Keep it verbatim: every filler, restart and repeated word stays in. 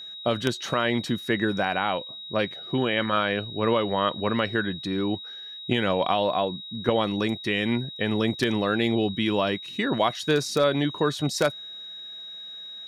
of just trying to figure that out. Like, who am I? What do I want? What am I here to do? You know, I'll I'll go on LinkedIn, and LinkedIn Learning will be like, here, watch this uh, new course from Seth.